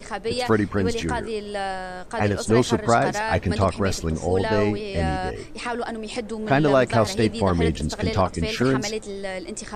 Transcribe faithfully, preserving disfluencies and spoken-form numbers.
Freddie Prinze Junior And it's no surprise I can talk wrestling all day, any day. Kind of like how State Farm agents can talk insurance.